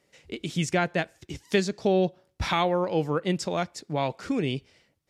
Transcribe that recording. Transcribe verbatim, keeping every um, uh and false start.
He's got that physical power over intellect, while Cooney